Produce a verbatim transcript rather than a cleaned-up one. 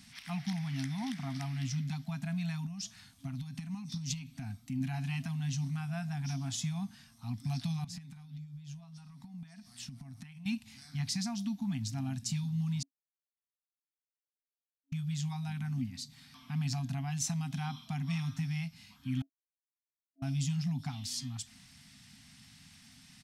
El curt guanyador rebrà un ajut de quatre mil euros per dur a terme el projecte. Tindrà dret a una jornada de gravació al plató del Centre Audiovisual de Roca Humbert, suport tècnic i accés als documents de l'Arxiu Municipal Audiovisual de Granollers. A més, el treball s'emetrà per B O T V i les televisions locals.